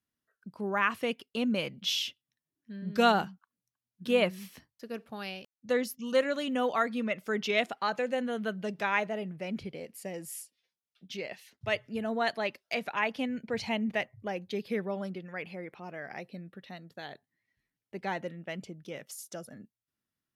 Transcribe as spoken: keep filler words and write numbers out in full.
graphic image. Mm. G. GIF. It's a good point. There's literally no argument for GIF other than the, the, the guy that invented it says GIF. But you know what? Like, if I can pretend that, like, J K Rowling didn't write Harry Potter, I can pretend that the guy that invented GIFs doesn't